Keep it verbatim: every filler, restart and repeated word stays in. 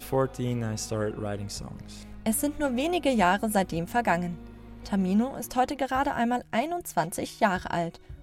fourteen, I started writing songs. Es sind nur wenige Jahre seitdem vergangen. Tamino ist heute gerade einmal einundzwanzig Jahre alt